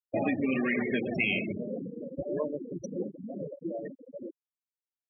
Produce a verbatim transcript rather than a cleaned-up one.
Only for the ring fifteen.